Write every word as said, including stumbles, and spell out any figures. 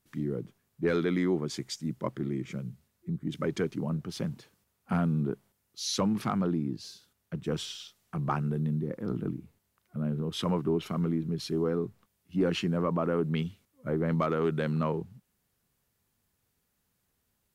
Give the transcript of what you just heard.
period, the elderly over sixty population increased by thirty-one percent. And some families are just abandoning their elderly. And I know some of those families may say, well, he or she never bothered with me. I'm going to bother with them now.